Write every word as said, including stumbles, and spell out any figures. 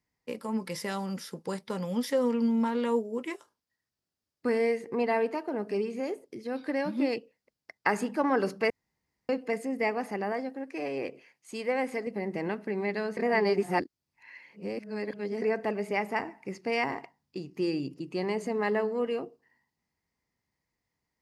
Eh, como que sea un supuesto anuncio de un mal augurio. Pues, mira, ahorita con lo que dices, yo creo Ujú. que así como los pe peces de agua salada, yo creo que sí debe ser diferente, ¿no? Primero se le dan erizal, eh, luego ya río tal vez sea esa, que es fea y ti y tiene ese mal augurio.